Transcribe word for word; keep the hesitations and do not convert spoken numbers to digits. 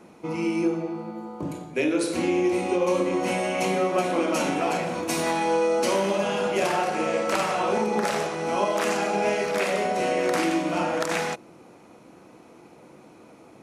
Dio, dello Spirito di Dio, vai con le mani, vai. Non abbiate paura, non arrepetetevi mai.